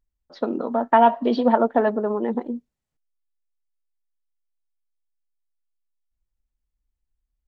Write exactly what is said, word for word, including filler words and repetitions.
পছন্দ বা কারা বেশি ভালো খেলে বলে মনে হয়?